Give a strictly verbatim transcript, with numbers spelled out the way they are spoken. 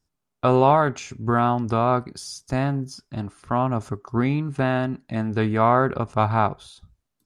A large brown dog stands in front of a green van in the yard of a house.